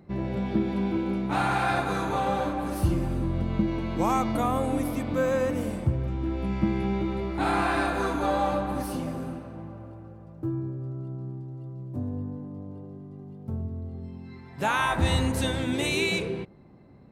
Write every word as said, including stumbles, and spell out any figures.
I will walk with you. Walk on with you, buddy. I will walk with you. Dive into me.